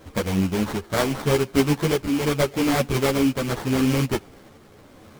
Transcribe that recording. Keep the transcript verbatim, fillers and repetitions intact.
estadounidense Pfizer produjo la primera vacuna aprobada internacionalmente.